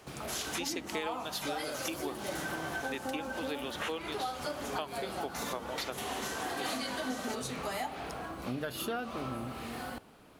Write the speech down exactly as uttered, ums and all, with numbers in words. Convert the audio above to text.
Dice que era una ciudad antigua, de tiempos de los conios, aunque un poco famosa.